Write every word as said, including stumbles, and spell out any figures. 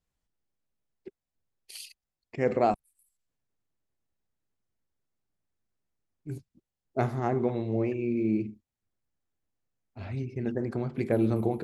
Qué raro. Ajá, como muy... Ay, que no sé ni cómo explicarlo, son como que